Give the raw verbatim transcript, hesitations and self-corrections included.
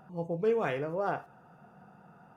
โอ้ผมไม่ไหวแล้วอะ